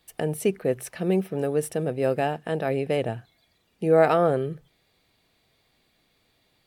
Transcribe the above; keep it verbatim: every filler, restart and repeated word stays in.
and secrets coming from the wisdom of yoga and Ayurveda. You are on